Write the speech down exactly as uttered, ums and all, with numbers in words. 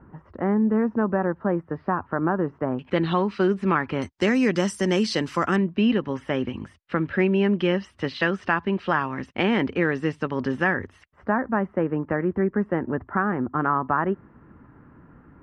And there's no better place to shop for Mother's Day than Whole Foods Market. They're your destination for unbeatable savings, from premium gifts to show-stopping flowers and irresistible desserts. Start by saving thirty-three percent with Prime on all body